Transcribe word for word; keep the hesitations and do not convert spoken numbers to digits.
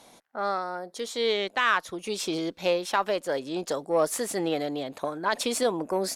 呃，就是大厨具其实陪消费者已经走过四十年的年头，那其实我们公司